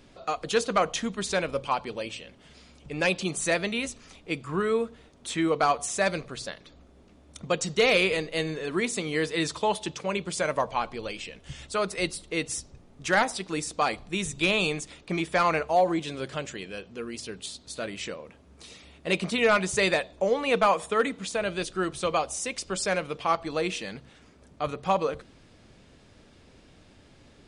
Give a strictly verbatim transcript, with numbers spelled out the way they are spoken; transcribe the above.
uh, just about two percent of the population. In the nineteen seventies, it grew to about seven percent. But today, in, in recent years, it is close to twenty percent of our population. So it's it's it's drastically spiked. These gains can be found in all regions of the country, that the research study showed. And it continued on to say that only about thirty percent of this group, so about six percent of the population of the public,